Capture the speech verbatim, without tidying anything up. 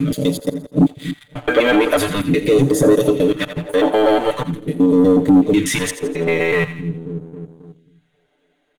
Para mí, caso que que saber esto que que que